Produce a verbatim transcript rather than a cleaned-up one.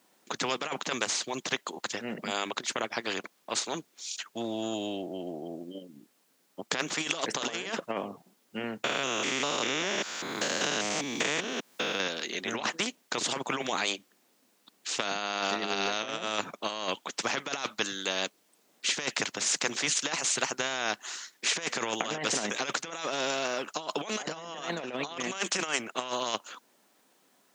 كنت بلعب اوكتان بس وان تريك اوكتان، ما, ما كنتش بلعب حاجه غيره اصلا. و... وكان في لقطه ليا اه يعني لوحدي، كان صحابي كلهم واقعين، ف اه كنت بحب العب بال مش فاكر، بس كان في سلاح، السلاح ده مش فاكر والله، بس انا كنت بلعب اه اه اه تسعة وتسعين اه